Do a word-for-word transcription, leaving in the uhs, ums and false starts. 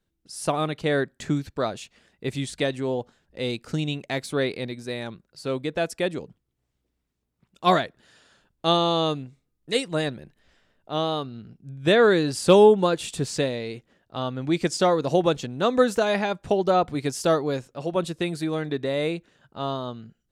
Sonicare toothbrush if you schedule a cleaning, x-ray, and exam. So get that scheduled. All right. Um, Nate Landman. Um, there is so much to say. Um, and we could start with a whole bunch of numbers that I have pulled up. We could start with a whole bunch of things we learned today. Um,